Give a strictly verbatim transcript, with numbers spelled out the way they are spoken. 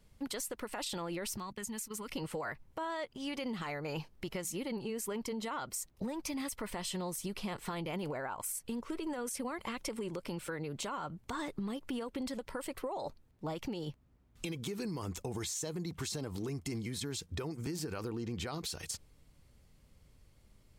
Just the professional your small business was looking for. But you didn't hire me because you didn't use LinkedIn Jobs. LinkedIn has professionals you can't find anywhere else, including those who aren't actively looking for a new job, but might be open to the perfect role, like me. In a given month, over seventy percent of LinkedIn users don't visit other leading job sites.